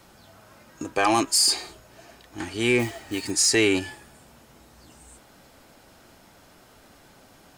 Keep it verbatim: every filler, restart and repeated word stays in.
the balance. Now here you can see